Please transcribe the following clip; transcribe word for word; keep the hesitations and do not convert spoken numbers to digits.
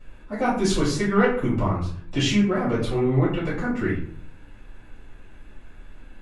I got this with cigarette coupons to shoot rabbits when we went to the country.